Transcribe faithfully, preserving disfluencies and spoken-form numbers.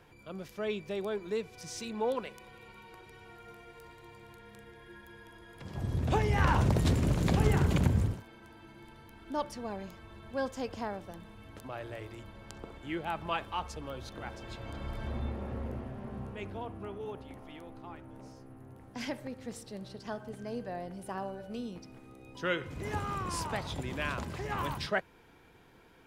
I'm afraid they won't live to see morning. Hiya! Hiya! Not to worry. We'll take care of them. My lady, you have my uttermost gratitude. May God reward you for your kindness. Every Christian should help his neighbor in his hour of need. True. Especially now, when tre-